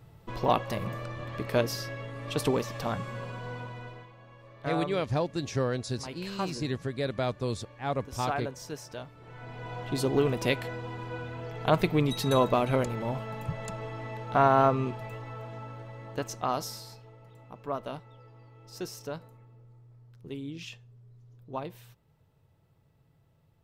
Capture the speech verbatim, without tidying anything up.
plotting, because it's just a waste of time. Hey, um, when you have health insurance, it's easy cousin, to forget about those out-of-pocket... The silent sister. She's a lunatic. I don't think we need to know about her anymore. Um, that's us. Our brother. Sister. Liege. Wife.